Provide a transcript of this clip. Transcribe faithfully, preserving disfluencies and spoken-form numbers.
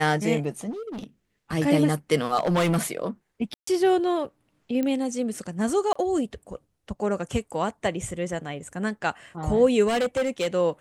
な人物に会いたいなってのは思いますよ。歴史上の有名な人物とか謎が多いとこ、ところが結構あったりするじゃないですか。なんかこう言われてるけど、